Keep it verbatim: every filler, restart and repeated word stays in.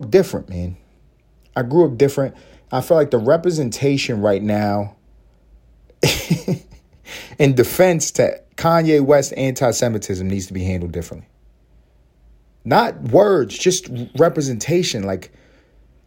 different, man. I grew up different. I feel like the representation right now in defense to Kanye West anti-Semitism needs to be handled differently. Not words, just representation. Like,